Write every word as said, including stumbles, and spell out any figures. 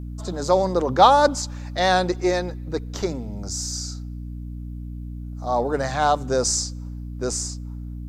in his own little gods and in the kings. Uh, we're going to have this, this